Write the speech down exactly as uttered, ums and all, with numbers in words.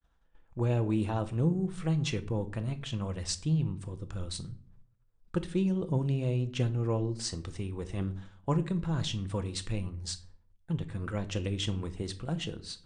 where we have no friendship or connection or esteem for the person, but feel only a general sympathy with him or a compassion for his pains, and a congratulation with his pleasures.